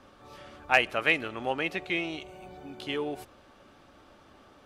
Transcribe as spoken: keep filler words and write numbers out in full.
Aí, tá vendo? No momento que, em que eu